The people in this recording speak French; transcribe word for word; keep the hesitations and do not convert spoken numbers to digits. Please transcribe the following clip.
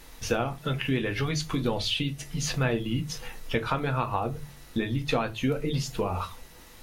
Ça incluait la jurisprudence chiite ismaélite, la grammaire arabe, la littérature et l'histoire.